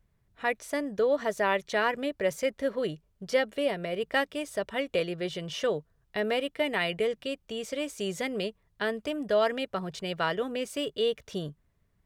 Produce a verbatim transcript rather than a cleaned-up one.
Hudson दो हजार चार में प्रसिद्ध हुई जब वे अमेरिका के सफल टेलीविशन शो, अमेरिकन आइडल के तीसरे सीज़न में अंतिम दौर में पहुँचने वालों में से एक थीं।